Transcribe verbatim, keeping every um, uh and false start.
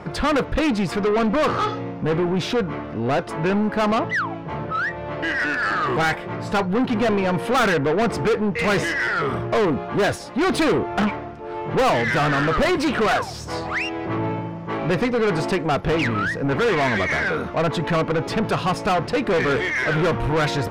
a ton of pages for the one book. Maybe we should let them come up? Quack, stop winking at me. I'm flattered, but once bitten, twice... Oh, yes, you too! Well done on the pagey quest! They think they're gonna just take my pages, and they're very wrong about that. Why don't you come up and attempt a hostile takeover of your precious